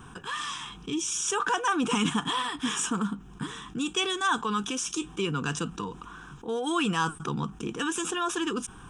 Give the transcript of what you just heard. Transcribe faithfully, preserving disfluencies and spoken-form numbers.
一緒かなみたいなその似てるなこの景色っていうのがちょっと多いなと思っていて、別にそれはそれで